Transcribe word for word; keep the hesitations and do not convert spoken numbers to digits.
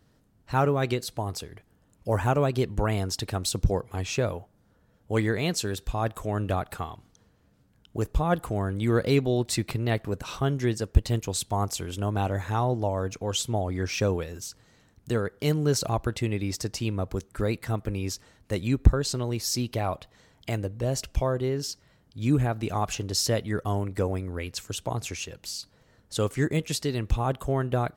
How do I get sponsored? Or how do I get brands to come support my show? Well, your answer is podcorn dot com. With Podcorn, you are able to connect with hundreds of potential sponsors no matter how large or small your show is. There are endless opportunities to team up with great companies that you personally seek out, and the best part is you have the option to set your own going rates for sponsorships. So if you're interested in podcorn dot